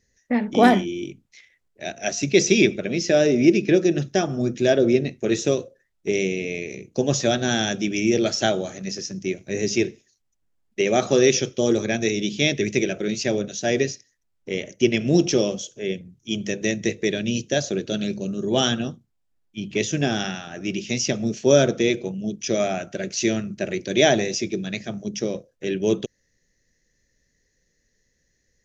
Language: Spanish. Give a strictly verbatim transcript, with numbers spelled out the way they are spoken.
Tal cual. Y así que sí, para mí se va a dividir y creo que no está muy claro bien, por eso, eh, cómo se van a dividir las aguas en ese sentido. Es decir, debajo de ellos todos los grandes dirigentes, viste que la provincia de Buenos Aires eh, tiene muchos eh, intendentes peronistas, sobre todo en el conurbano, y que es una dirigencia muy fuerte, con mucha atracción territorial, es decir, que manejan mucho el voto